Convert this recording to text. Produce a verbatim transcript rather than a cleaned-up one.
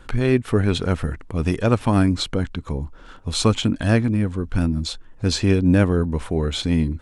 paid for his effort by the edifying spectacle of such an agony of repentance as he had never before seen.